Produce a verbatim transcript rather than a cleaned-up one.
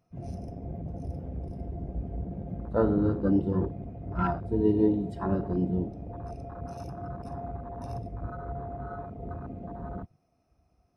这是灯珠啊，这里就一长的灯珠。